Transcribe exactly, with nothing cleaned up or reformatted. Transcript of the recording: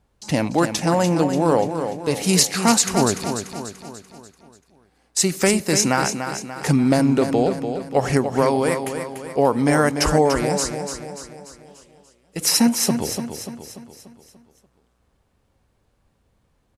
him, we're telling the world that he's trustworthy. See, faith is not commendable or heroic or meritorious. It's sensible.